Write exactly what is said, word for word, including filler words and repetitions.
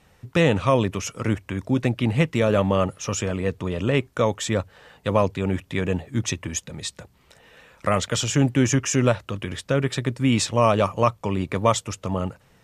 B:n hallitus ryhtyi kuitenkin heti ajamaan sosiaalietujen leikkauksia ja valtionyhtiöiden yksityistämistä. Ranskassa syntyi syksyllä tuhatyhdeksänsataayhdeksänkymmentäviisi laaja lakkoliike vastustamaan